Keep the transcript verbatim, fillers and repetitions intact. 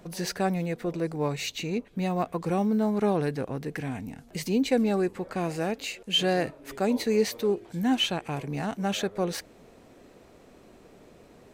w odzyskaniu niepodległości miała ogromną rolę do odegrania. Zdjęcia miały pokazać, że w końcu jest tu nasza armia, nasze polskie